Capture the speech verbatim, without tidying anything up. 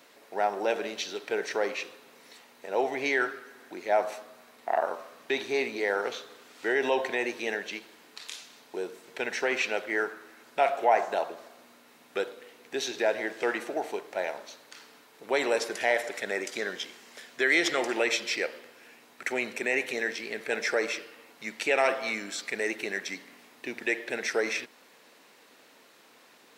around eleven inches of penetration. And over here we have our big heady arrows, very low kinetic energy, with penetration up here not quite double, but this is down here at thirty-four foot-pounds, way less than half the kinetic energy. There is no relationship between kinetic energy and penetration. You cannot use kinetic energy to predict penetration.